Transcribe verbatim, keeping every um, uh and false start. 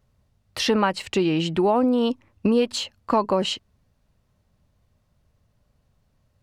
trzymać w czyjejś dłoni, mieć kogoś